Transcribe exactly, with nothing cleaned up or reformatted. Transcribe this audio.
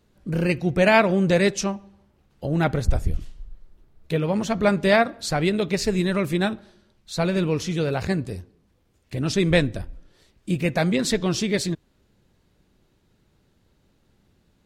recuperar un derecho o una prestación. Que lo vamos a plantear sabiendo que ese dinero al final sale del bolsillo de la gente, que no se inventa y que también se consigue sin